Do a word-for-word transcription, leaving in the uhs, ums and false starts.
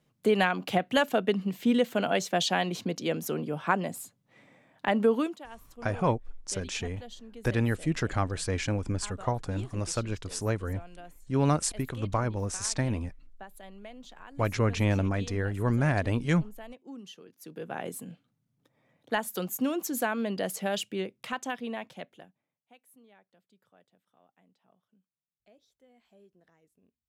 Den Namen Kepler verbinden viele von euch wahrscheinlich mit ihrem Sohn Johannes. Ein berühmter Astronom, I hope, said she, that in your future conversation with Mister Carlton on the subject of slavery, you will not speak of the Bible as sustaining it. Why, Georgiana, my dear, you're mad, ain't you? Um seine Unschuld zu beweisen. Lasst uns nun zusammen in das Hörspiel Katharina Kepler, Hexenjagd auf die Kräuterfrau eintauchen. Echte Heldenreisen.